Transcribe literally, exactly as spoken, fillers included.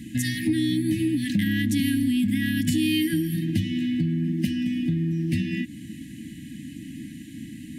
Don't know what I'd do without you.